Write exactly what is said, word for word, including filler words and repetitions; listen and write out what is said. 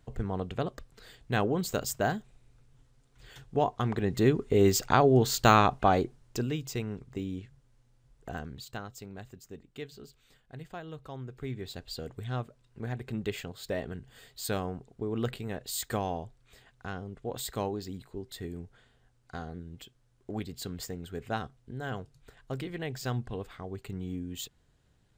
up in Mono Develop. Now, once that's there, what I'm going to do is I will start by deleting the um, starting methods that it gives us. And if I look on the previous episode, we have we had a conditional statement. So we were looking at score and what score was equal to, and we did some things with that. Now, I'll give you an example of how we can use